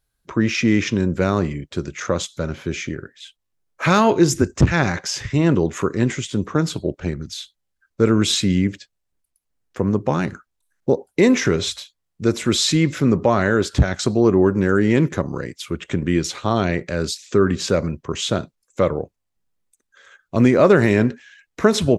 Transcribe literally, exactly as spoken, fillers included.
appreciation in value to the trust beneficiaries. How is the tax handled for interest and principal payments that are received from the buyer? Well, interest that's received from the buyer is taxable at ordinary income rates, which can be as high as thirty-seven percent federal. On the other hand, principal